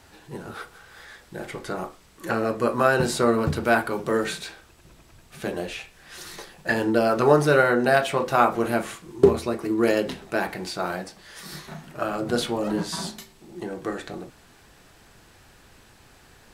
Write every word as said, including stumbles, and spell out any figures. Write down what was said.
you know, natural top. Uh, but mine is sort of a tobacco burst finish. And uh, the ones that are natural top would have most likely red back and sides. Uh, this one is, you know, burst on the